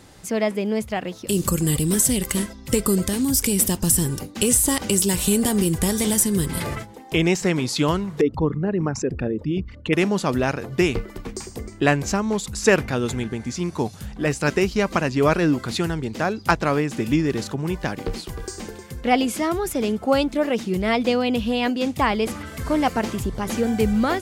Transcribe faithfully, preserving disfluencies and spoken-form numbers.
horas de nuestra región. En Cornare Más Cerca, te contamos qué está pasando. Esta es la agenda ambiental de la semana. En esta emisión de Cornare Más Cerca de ti, queremos hablar de Lanzamos Cerca dos mil veinticinco, la estrategia para llevar educación ambiental a través de líderes comunitarios. Realizamos el encuentro regional de O N G ambientales con la participación de más